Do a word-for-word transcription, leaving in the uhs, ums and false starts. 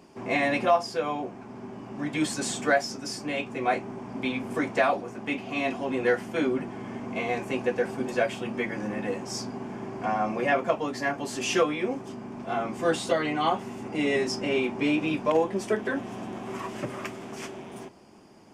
And it can also reduce the stress of the snake. They might be freaked out with a big hand holding their food and think that their food is actually bigger than it is. Um, we have a couple examples to show you. Um, first, starting off is a baby boa constrictor.